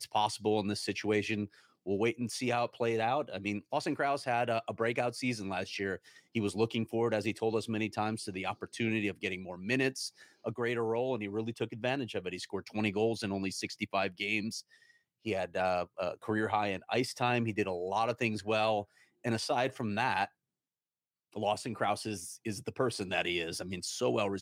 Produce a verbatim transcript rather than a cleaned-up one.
It's possible in this situation. We'll wait and see how it played out. I mean, Lawson Crouse had a, a breakout season last year. He was looking forward, as he told us many times, to the opportunity of getting more minutes, a greater role, and he really took advantage of it. He scored twenty goals in only sixty-five games. He had uh, a career high in ice time. He did a lot of things well. And aside from that, Lawson Crouse is, is the person that he is. I mean, so well